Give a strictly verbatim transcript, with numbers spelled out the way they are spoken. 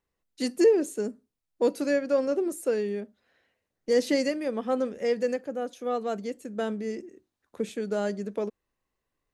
Ciddi misin? Oturuyor bir de onları mı sayıyor? Ya şey demiyor mu? Hanım evde ne kadar çuval var getir ben bir koşu daha gidip alıp.